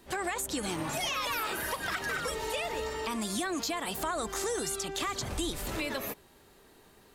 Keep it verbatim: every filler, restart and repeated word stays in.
to rescue him. Yes! We did it! And the young Jedi follow clues to catch a thief. May the